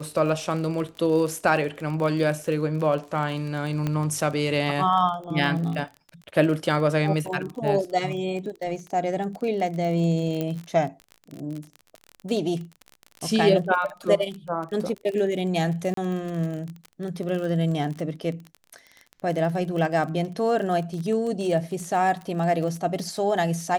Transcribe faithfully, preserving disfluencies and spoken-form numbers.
sto lasciando molto stare perché non voglio essere coinvolta in, in un non sapere No, no, no. niente, perché è l'ultima cosa che mi Tu, serve tu adesso. devi, tu devi stare tranquilla e devi, cioè, mh, vivi, ok? Sì, Non ti esatto, precludere, non ti esatto. precludere niente, non, non ti precludere niente perché poi te la fai tu la gabbia intorno e ti chiudi a fissarti magari con sta persona che sai